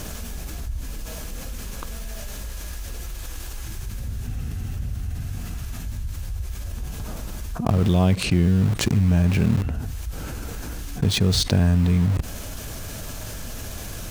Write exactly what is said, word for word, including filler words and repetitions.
I would like you to imagine that you're standing